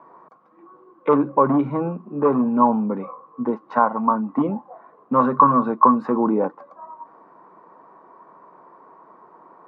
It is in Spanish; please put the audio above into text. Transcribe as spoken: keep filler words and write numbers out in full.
El origen del nombre de Chamartín no se conoce con seguridad.